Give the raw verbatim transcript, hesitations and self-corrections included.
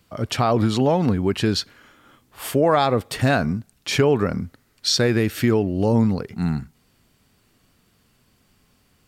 a child who's lonely, which is four out of ten children say they feel lonely. Mm.